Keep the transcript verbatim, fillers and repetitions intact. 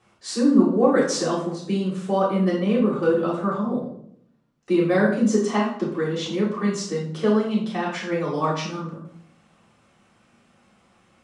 Soon the war itself was being fought in the neighborhood of her home. The Americans attacked the British near Princeton, killing and capturing a large number.